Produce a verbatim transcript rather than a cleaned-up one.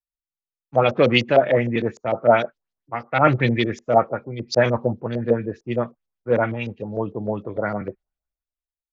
Ma la tua vita è indirizzata ma tanto indirizzata, quindi c'è una componente del destino veramente molto, molto grande.